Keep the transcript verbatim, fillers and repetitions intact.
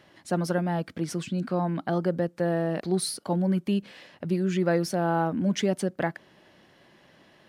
samozrejme aj k príslušníkom el gé bé té plus komunity. Využívajú sa mučiace praktiky.